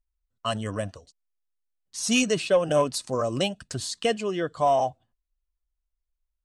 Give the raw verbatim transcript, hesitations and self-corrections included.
on your rentals. See the show notes for a link to schedule your call